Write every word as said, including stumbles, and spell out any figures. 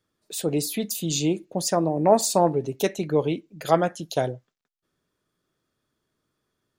sur les suites figées concernant l'ensemble des catégories grammaticales.